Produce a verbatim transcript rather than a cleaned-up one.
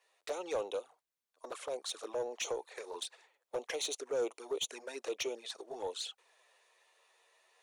Down yonder, on the flanks of the long chalk hills, one traces the road by which they made their journey to the wars.